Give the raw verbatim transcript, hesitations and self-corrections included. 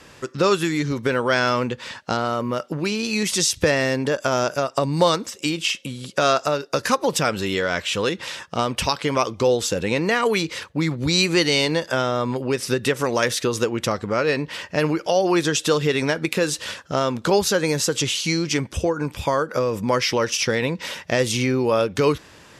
For those of you who've been around, um, we used to spend uh, a, a month each, uh, a, a couple times a year actually, um, talking about goal setting. And now we we weave it in um, with the different life skills that we talk about, and and we always are still hitting that because um, goal setting is such a huge, important part of martial arts training as you uh, go